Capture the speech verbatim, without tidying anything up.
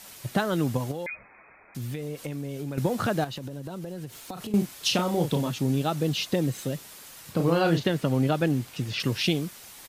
נתן לנו בראש, והם עם אלבום חדש, הבן אדם בין איזה פאקינג תשע מאות או משהו, הוא נראה בין שתים עשרה, טוב, הוא לא נראה בין שתים עשרה, אבל הוא נראה בין כזה שלושים,